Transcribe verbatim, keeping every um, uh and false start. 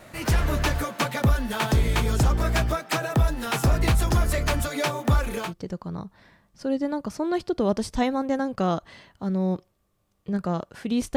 言ってたかな。それでなんかそんな人と私対マンでなんかあのなんかフリースタイル